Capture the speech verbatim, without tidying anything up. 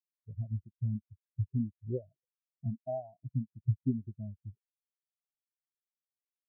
or having to turn to continue to work, and are essentially consumer devices